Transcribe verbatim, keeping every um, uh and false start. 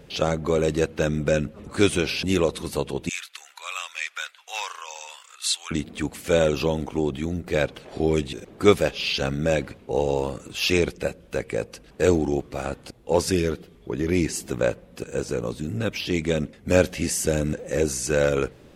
sággal egyetemben közös nyilatkozatot írtunk alá, amelyben arra szólítjuk fel Jean-Claude Junckert, hogy kövessen meg a sértetteket, Európát azért, hogy részt vett ezen az ünnepségen, mert hiszen ezzel